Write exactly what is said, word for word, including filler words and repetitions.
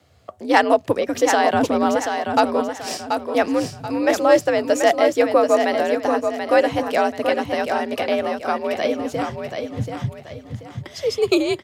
jään loppuviikoksi sairauslomalle. Aku. Ja mun, mun mielestä loistavinta se, että joku on kommentoinut tähän, koita hetki olla tekemättä jotain, mikä ei loukkaa muita ihmisiä. Siis niin.